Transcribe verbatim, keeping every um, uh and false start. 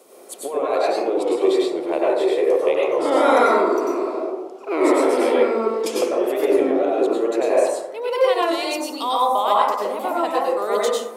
It's one of the nicest postal visits we've had actually, I think. Seriously, we were the kind of things we all bought, but never had the courage